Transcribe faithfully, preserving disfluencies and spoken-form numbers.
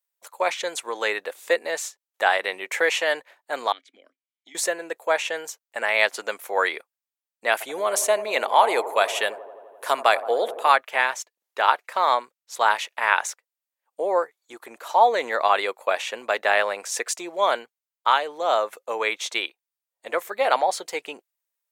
with questions related to fitness, diet and nutrition, and lots more. You send in the questions, and I answer them for you. Now, if you want to send me an audio question, come by oldpodcast.com slash ask. Or you can call in your audio question by dialing sixty-one I love O H D. And don't forget, I'm also taking